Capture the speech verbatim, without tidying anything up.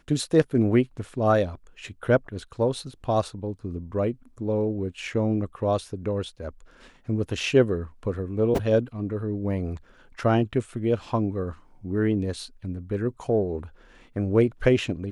Too stiff and weak to fly up, she crept as close as possible to the bright glow which shone across the doorstep, and with a shiver put her little head under her wing, trying to forget hunger, weariness, and the bitter cold, and wait patiently